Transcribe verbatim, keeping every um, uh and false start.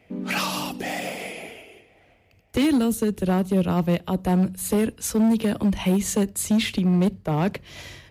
Ihr hört Radio Rabe an diesem sehr sonnigen und heissen Dienstagmittag.